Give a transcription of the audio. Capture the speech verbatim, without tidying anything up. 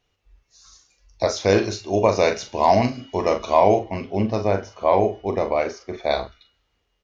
Das Fell ist oberseits braun oder grau und unterseits grau oder weiß gefärbt.